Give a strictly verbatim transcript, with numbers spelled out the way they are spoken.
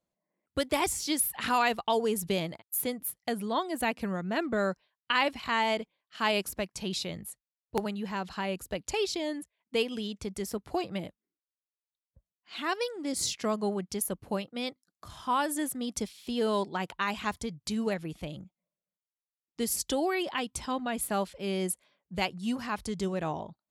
But that's just how I've always been. Since as long as I can remember, I've had high expectations. But when you have high expectations, they lead to disappointment. Having this struggle with disappointment causes me to feel like I have to do everything. The story I tell myself is that you have to do it all.